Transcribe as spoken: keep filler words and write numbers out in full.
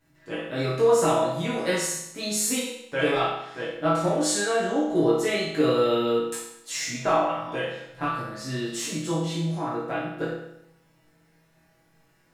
对，呃，有多少 U S D C， 对, 对吧？对。那同时呢，如果这个渠道啊，对，它可能是去中心化的版本。